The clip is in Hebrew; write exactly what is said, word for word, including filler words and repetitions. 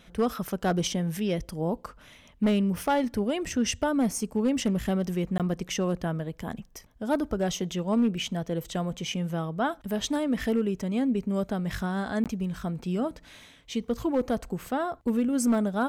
ניתוח הפקה בשם ויאט-רוק, מעין מופע אלתורים שהושפע מהסיקורים של מלחמת וייטנאם בתקשורת האמריקנית. רדו פגש את ג'רומי בשנת אלף תשע מאות שישים וארבע, והשניים החלו להתעניין בתנועות המחאה האנטי-מלחמתיות שהתפתחו באותה תקופה, ובילו זמן רב